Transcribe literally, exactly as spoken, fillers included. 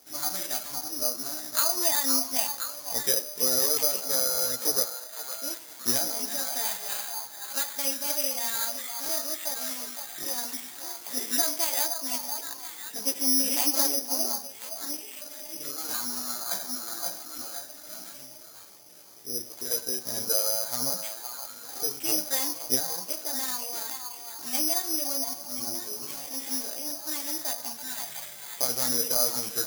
Only on that. Okay. Well, what about uh, Cobra? Hmm? Yeah. What they very uh, good at some kind of like the can be anchored. And uh, how much? Kilogram? Yeah. It's about uh, five hundred thousand per